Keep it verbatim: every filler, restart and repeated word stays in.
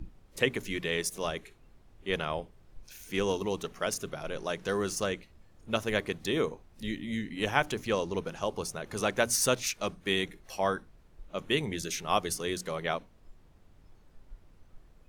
take a few days to like, you know, feel a little depressed about it. Like there was like nothing I could do. You you, you have to feel a little bit helpless in that, because like that's such a big part of being a musician, obviously, is going out